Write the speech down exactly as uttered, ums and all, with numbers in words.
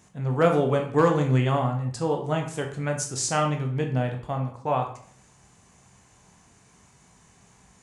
and the revel went whirlingly on, until at length there commenced the sounding of midnight upon the clock.